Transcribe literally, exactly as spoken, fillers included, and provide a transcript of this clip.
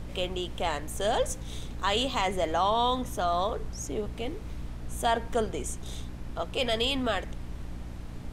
Second E cancels. I has a long sound, so you can circle this. Okay, ನಾನು ಏನು ಮಾಡ್ತೀನಿ